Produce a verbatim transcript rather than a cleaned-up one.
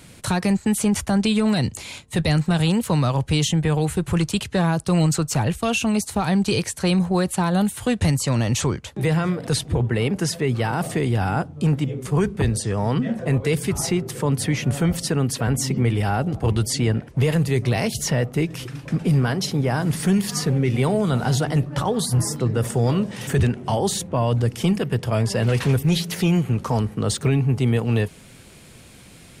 Tragenden sind dann die Jungen. Für Bernd Marin vom Europäischen Büro für Politikberatung und Sozialforschung ist vor allem die extrem hohe Zahl an Frühpensionen schuld. Wir haben das Problem, dass wir Jahr für Jahr in die Frühpension ein Defizit von zwischen fünfzehn und zwanzig Milliarden produzieren, während wir gleichzeitig in manchen Jahren fünfzehn Millionen, also ein Tausendstel davon, für den Ausbau der Kinderbetreuungseinrichtungen nicht finden konnten, aus Gründen, die mir ohne